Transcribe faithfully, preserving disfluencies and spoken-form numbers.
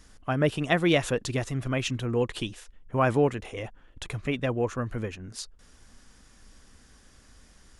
I am making every effort to get information to Lord Keith, who I have ordered here, to complete their water and provisions.